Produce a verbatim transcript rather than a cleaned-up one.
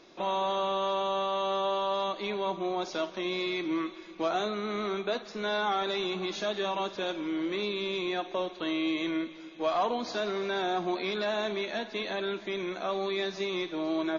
وهو سقيم وأنبتنا عليه شجرة من يقطين وأرسلناه إلى مائة ألف أو يزيدون